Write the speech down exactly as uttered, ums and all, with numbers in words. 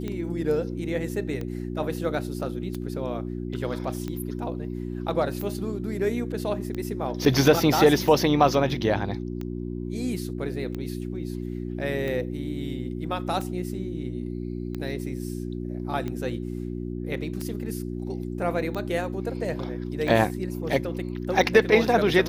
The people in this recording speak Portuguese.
que o Irã iria receber. Talvez se jogasse nos Estados Unidos, por ser uma região mais pacífica e tal, né? Agora, se fosse do, do Irã e o pessoal recebesse mal. Você diz assim, se eles fossem em uma zona de guerra, né? Isso, por exemplo, isso, tipo isso. É, e, e matassem esse, né, esses aliens aí. É bem possível que eles travariam uma guerra contra a Terra, né? E daí, é, se eles fossem é, tão, tão É que depende, né, do jeito